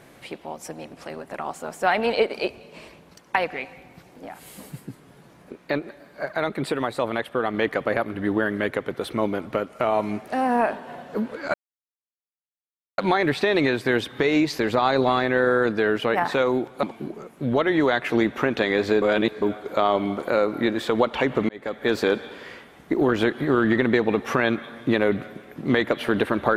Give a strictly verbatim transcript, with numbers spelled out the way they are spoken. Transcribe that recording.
people to maybe play with it also. So I mean, it, it, I agree, yeah. And I don't consider myself an expert on makeup. I happen to be wearing makeup at this moment, but um, uh, my understanding is there's base, there's eyeliner, there's right. Yeah. So, um, what are you actually printing? Is it any? Um, uh, you know, so, what type of makeup is it, or is it? Or are you going to be able to print, you know, makeups for different parts